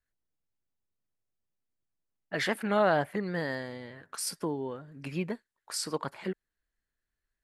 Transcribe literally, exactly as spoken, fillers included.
انا شايف ان هو فيلم آه، قصته جديده، قصته كانت حلوه.